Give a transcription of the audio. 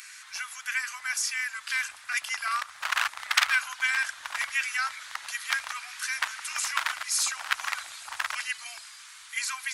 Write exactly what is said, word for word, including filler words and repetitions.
Je voudrais remercier le père Aguila, le père Robert et Myriam qui viennent de rentrer de douze jours de mission au, au Liban. Ils ont